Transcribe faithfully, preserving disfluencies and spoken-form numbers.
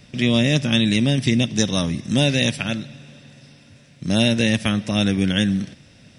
روايات عن الإمام في نقد الراوي. ماذا يفعل ماذا يفعل طالب العلم